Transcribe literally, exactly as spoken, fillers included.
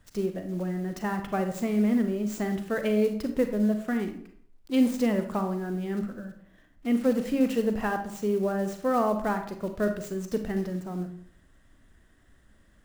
Stephen, when attacked by the same enemy, sent for aid to Pippin the Frank, instead of calling on the emperor, and for the future the papacy was, for all practical purposes, dependent on the